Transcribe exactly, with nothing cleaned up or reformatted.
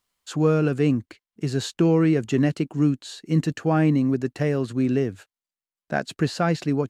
Swirl of Ink is a story of genetic roots intertwining with the tales we live. That's precisely what